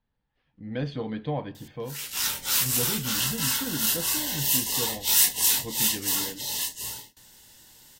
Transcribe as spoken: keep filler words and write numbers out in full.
Mais se remettant avec effort. Vous avez une délicieuse éducation, monsieur Espérance, reprit Gabriel.